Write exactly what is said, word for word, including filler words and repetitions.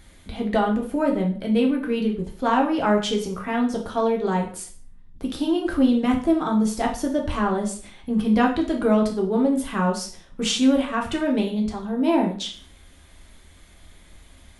had gone before them, and they were greeted with flowery arches and crowns of colored lights. The king and queen met them on the steps of the palace and conducted the girl to the woman's house, where she would have to remain until her marriage.